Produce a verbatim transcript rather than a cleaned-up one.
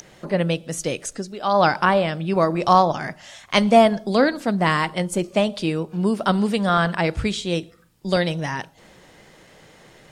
We're going to make mistakes because we all are. I am, you are, we all are. And then learn from that and say, thank you. Move, I'm moving on. I appreciate learning that.